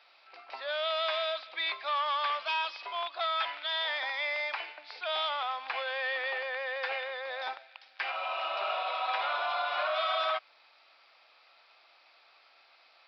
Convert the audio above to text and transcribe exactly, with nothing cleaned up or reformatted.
Just because I spoke her name somewhere.